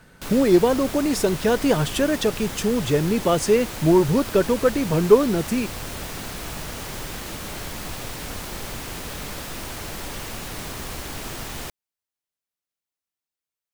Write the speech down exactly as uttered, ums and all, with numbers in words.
હું એવા લોકોની સંખ્યાથી આશ્ચર્યચકિત છું જેમની પાસે મૂળભૂત કટોકટી ભંડોળ નથી.